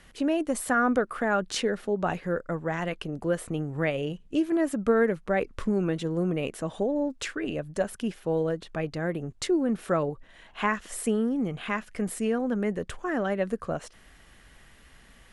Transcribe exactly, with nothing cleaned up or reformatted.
She made the somber crowd cheerful by her erratic and glistening ray, even as a bird of bright plumage illuminates a whole tree of dusky foliage by darting to and fro, half seen and half concealed amid the twilight of the cluster.